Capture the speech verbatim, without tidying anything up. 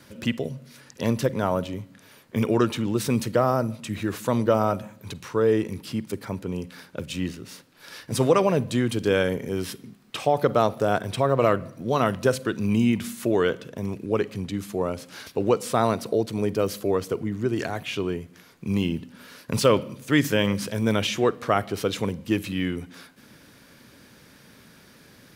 people and technology in order to listen to God, to hear from God, and to pray and keep the company of Jesus. And so what I want to do today is talk about that and talk about, our one, our desperate need for it and what it can do for us, but what silence ultimately does for us that we really actually need. And so three things, and then a short practice I just want to give you